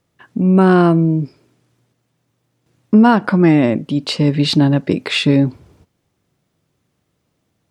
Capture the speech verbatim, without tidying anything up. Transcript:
Ma, ma come dice Vishnu Bhikshu,